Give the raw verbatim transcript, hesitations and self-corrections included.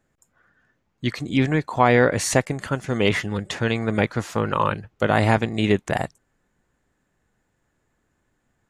You can even require a second confirmation when turning the microphone on, but I haven't needed that.